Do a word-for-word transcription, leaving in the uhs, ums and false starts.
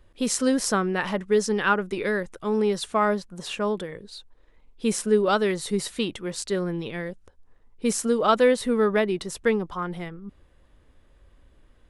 He slew some that had risen out of the earth only as far as the shoulders. He slew others whose feet were still in the earth. He slew others who were ready to spring upon him.